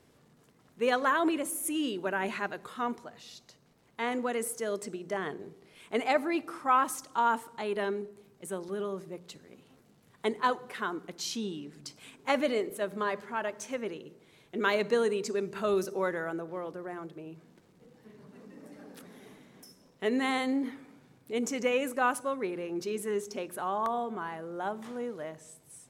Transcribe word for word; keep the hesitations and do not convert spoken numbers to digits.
They allow me to see what I have accomplished and what is still to be done. And every crossed off item is a little victory, an outcome achieved, evidence of my productivity and my ability to impose order on the world around me. And then, in today's gospel reading, Jesus takes all my lovely lists